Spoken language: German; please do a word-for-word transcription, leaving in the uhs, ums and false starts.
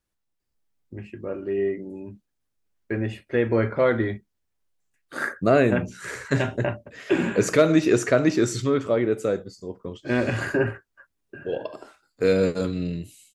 Mich überlegen. Bin ich Playboy Cardi? Nein. Es kann nicht, es kann nicht, es ist nur eine Frage der Zeit, bis du drauf kommst. Boah. Ähm,